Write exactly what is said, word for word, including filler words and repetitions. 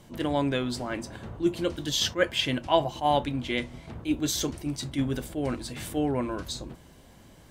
something along those lines. Looking up the description of a Harbinger, it was something to do with a Forerunner. It was a Forerunner of something.